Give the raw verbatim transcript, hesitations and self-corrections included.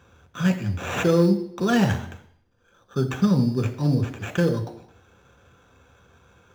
I am so glad. Her tone was almost hysterical.